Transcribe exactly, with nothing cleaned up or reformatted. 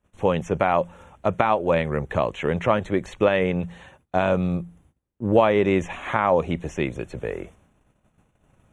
points about about weighing room culture and trying to explain um, why it is how he perceives it to be.